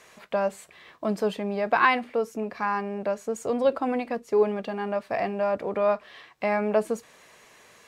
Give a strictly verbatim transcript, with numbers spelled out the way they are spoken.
das uns Social Media beeinflussen kann, dass es unsere Kommunikation miteinander verändert oder ähm, dass es